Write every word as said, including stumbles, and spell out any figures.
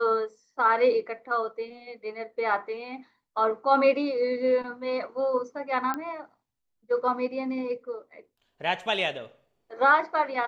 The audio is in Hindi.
सारे इकट्ठा होते हैं, डिनर पे आते हैं और कॉमेडी में वो उसका क्या नाम है जो कॉमेडियन है, एक राजपाल यादव राजपाल यादव